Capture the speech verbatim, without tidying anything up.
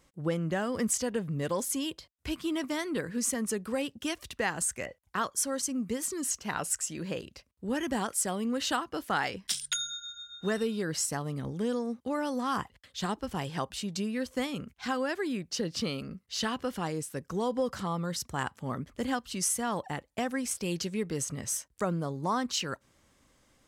Window instead of middle seat? Picking a vendor who sends a great gift basket? Outsourcing business tasks you hate? What about selling with Shopify? Whether you're selling a little or a lot, Shopify helps you do your thing, however you cha-ching. Shopify is the global commerce platform that helps you sell at every stage of your business. From the launch your